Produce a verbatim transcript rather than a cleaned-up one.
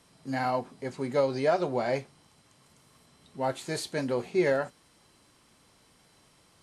Now, if we go the other way, watch this spindle here.